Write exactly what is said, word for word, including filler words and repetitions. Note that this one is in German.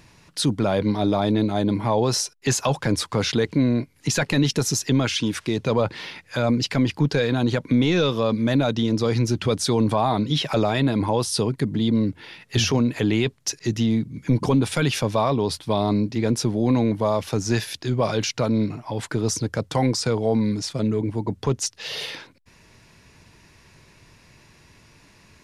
zu bleiben, allein in einem Haus, ist auch kein Zuckerschlecken. Ich sage ja nicht, dass es immer schief geht, aber ähm, ich kann mich gut erinnern, ich habe mehrere Männer, die in solchen Situationen waren. Ich alleine im Haus zurückgeblieben, ist schon erlebt, die im Grunde völlig verwahrlost waren. Die ganze Wohnung war versifft, überall standen aufgerissene Kartons herum, es war nirgendwo geputzt.